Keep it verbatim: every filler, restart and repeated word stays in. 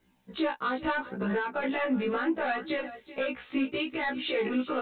च्या आठांक घरा कडल्यान विमानतळाचेर एक सिटी कॅब शेड्यूल कर.